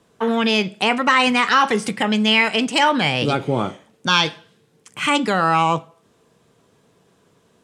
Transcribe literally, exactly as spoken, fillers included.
I wanted everybody in that office to come in there and tell me. Like what? Like, hey, girl,